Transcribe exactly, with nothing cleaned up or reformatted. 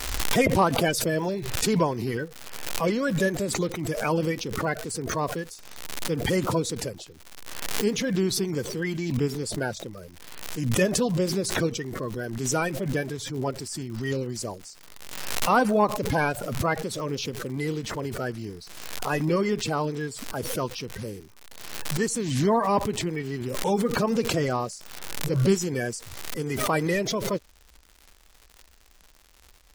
Hey podcast family, T-Bone here. Are you a dentist looking to elevate your practice and profits? Then pay close attention. Introducing the three D Business Mastermind, a dental business coaching program designed for dentists who want to see real results. I've walked the path of practice ownership for nearly twenty-five years. I know your challenges, I felt your pain. This is your opportunity to overcome the chaos, the busyness, and the financial frustration